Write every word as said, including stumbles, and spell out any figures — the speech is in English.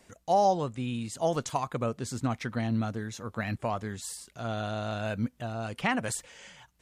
all of these, all the talk about this is not your grandmother's or grandfather's uh, uh, cannabis,